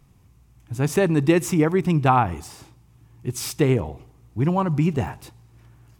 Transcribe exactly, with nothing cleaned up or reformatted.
As I said, in the Dead Sea, everything dies. It's stale. We don't want to be that.